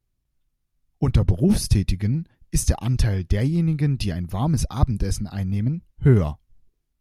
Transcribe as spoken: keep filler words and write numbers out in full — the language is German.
Unter Berufstätigen ist der Anteil derjenigen, die ein warmes Abendessen einnehmen, höher.